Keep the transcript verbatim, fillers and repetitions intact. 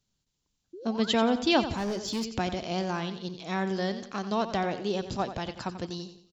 A majority of pilots used by the airline in Ireland are not directly employed by the company.